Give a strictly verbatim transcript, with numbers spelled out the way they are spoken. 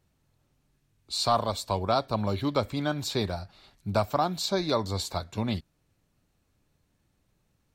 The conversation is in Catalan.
S'ha restaurat amb l'ajuda financera de França i els Estats Units.